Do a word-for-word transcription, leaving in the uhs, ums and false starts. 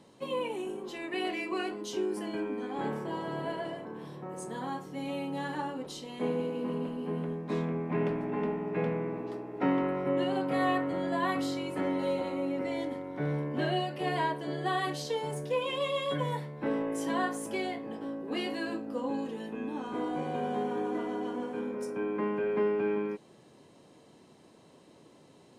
You really wouldn't choose another. There's nothing I would change. Look at the life she's living. Look at the life she's given. Tough skin with a golden heart.